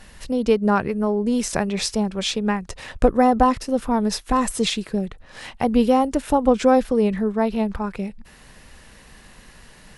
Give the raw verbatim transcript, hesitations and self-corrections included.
Daphne did not in the least understand what she meant, but ran back to the farm as fast as she could, and began to fumble joyfully in her right-hand pocket.